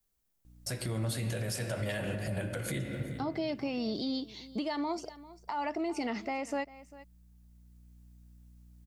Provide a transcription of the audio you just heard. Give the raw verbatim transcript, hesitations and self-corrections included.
Hace que uno se interese también en el, en el perfil. Ok, ok. Y digamos, ahora que mencionaste eso de